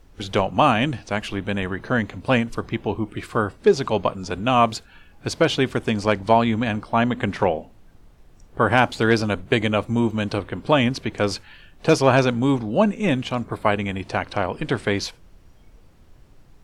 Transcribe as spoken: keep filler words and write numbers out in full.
don't mind. It's actually been a recurring complaint for people who prefer physical buttons and knobs, especially for things like volume and climate control. Perhaps there isn't a big enough movement of complaints because Tesla hasn't moved one inch on providing any tactile interface